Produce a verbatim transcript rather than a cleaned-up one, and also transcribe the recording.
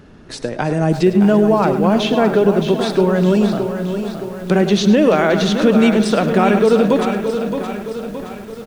I, and I didn't know why. Why should I go to the bookstore in Lima? But I just knew. I just couldn't even. I've got to go to the bookstore.